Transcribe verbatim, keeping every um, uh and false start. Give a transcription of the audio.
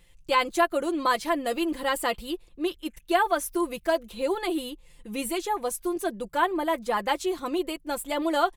त्यांच्याकडून माझ्या नवीन घरासाठी मी इतक्या वस्तू विकत घेऊनही विजेच्या वस्तूंचं दुकान मला जादाची हमी देत नसल्यामुळं